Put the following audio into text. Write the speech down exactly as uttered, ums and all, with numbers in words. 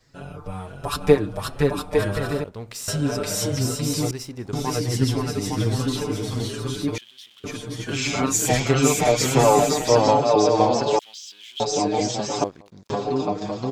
Par pelle, par pelle, par pelle. Donc si ils ont décidé de prendre la décision, la décision, je pense que je pense pas.